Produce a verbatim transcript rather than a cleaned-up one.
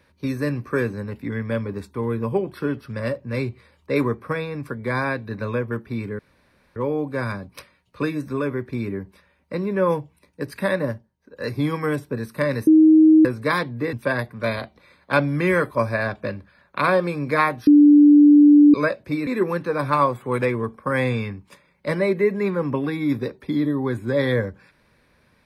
He's in prison, if you remember the story. The whole church met, and they, they were praying for God to deliver Peter. Oh, God, please deliver Peter. And, you know, it's kind of humorous, but it's kind of because God did, in fact, that. A miracle happened. I mean, God let Peter. Peter went to the house where they were praying, and they didn't even believe that Peter was there.